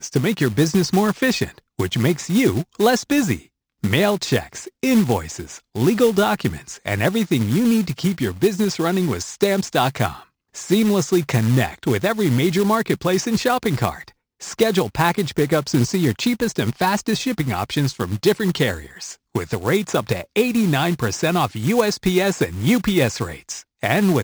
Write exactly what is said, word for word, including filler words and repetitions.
to make your business more efficient, which makes you less busy. Mail checks, invoices, legal documents, and everything you need to keep your business running with Stamps dot com. Seamlessly connect with every major marketplace and shopping cart. Schedule package pickups and see your cheapest and fastest shipping options from different carriers, with rates up to eighty-nine percent off U S P S and U P S rates. And with